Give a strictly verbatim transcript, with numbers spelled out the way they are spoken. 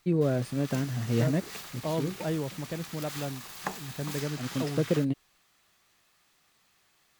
ايوه سمعت عنها، هي هناك اه ايوه في مكان اسمه لابلاند. المكان ده جامد انا كنت قوي. فاكر ان